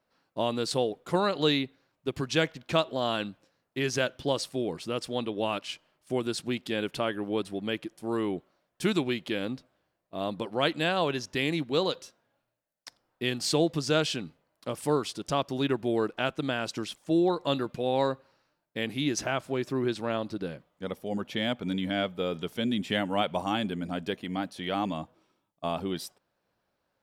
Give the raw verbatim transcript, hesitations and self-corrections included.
on this hole. Currently, the projected cut line is at plus four, so that's one to watch for this weekend if Tiger Woods will make it through to the weekend. Um, but right now, it is Danny Willett in sole possession of first atop the leaderboard at the Masters, four under par, and he is halfway through his round today. Got a former champ, and then you have the defending champ right behind him in Hideki Matsuyama, uh, who is